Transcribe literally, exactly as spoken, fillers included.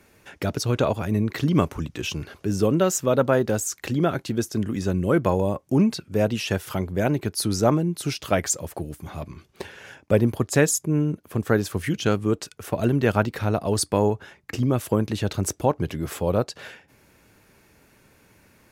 gab es heute auch einen klimapolitischen. Besonders war dabei, dass Klimaaktivistin Luisa Neubauer und Verdi-Chef Frank Wernicke zusammen zu Streiks aufgerufen haben. Bei den Protesten von Fridays for Future wird vor allem der radikale Ausbau klimafreundlicher Transportmittel gefordert.